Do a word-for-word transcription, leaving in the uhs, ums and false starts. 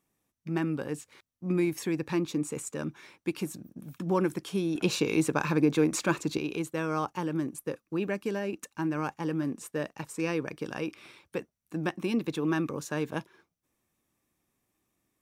members move through the pension system, because one of the key issues about having a joint strategy is there are elements that we regulate and there are elements that F C A regulate, but the, the individual member or saver